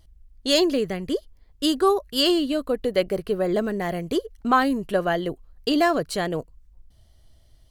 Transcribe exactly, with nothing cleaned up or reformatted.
ఏం లేదండి, ఇగో ఏఎయ్యో కొట్టు దగ్గరకి వెళ్ళమన్నారండి మా ఇంట్లో వాళ్ళు, ఇలా వచ్చాను.